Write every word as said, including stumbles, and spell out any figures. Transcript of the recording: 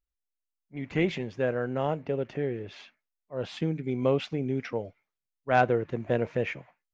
Mutations that are not deleterious are assumed to be mostly neutral rather than beneficial.